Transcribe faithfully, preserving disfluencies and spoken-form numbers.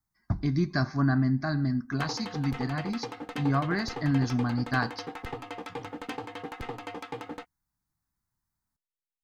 Edita fonamentalment clàssics literaris i obres en les humanitats.